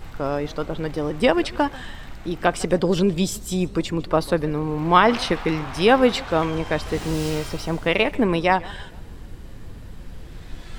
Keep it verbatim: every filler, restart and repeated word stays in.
и что должна делать девочка, и как себя должен вести почему-то по-особенному мальчик или девочка. Мне кажется, это не совсем корректным, и я